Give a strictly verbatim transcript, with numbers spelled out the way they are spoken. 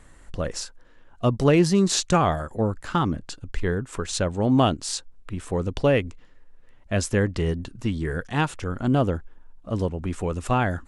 place. A blazing star or comet appeared for several months before the plague, as there did the year after another, a little before the fire.